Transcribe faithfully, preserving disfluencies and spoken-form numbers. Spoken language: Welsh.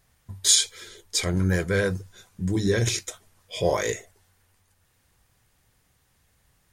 tangnefedd fwyellt hoe.